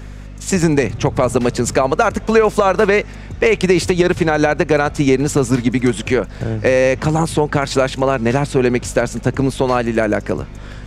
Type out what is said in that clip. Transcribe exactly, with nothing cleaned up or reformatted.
Sizin de çok fazla maçınız kalmadı. Artık playoff'larda ve belki de işte yarı finallerde garanti yeriniz hazır gibi gözüküyor. Evet. Ee, kalan son karşılaşmalar, neler söylemek istersin takımın son haliyle alakalı?